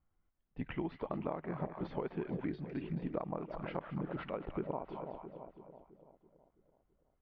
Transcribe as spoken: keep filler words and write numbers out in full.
Die Klosteranlage hat bis heute im Wesentlichen die damals geschaffene Gestalt bewahrt.